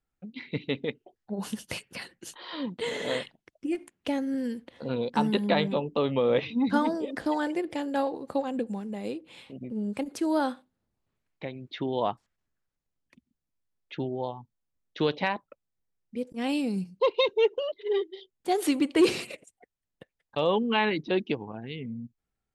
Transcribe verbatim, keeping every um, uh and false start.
Ủa, tiết canh. Ờ, Tiết canh. ừ, ăn tiết canh Ừm, không tôi mời. không, không ăn tiết canh đâu, không ăn được món đấy. Ừm, canh chua. Canh chua. Chua. Chua chát. Biết ngay. ChatGPT. Không ai lại chơi kiểu ấy.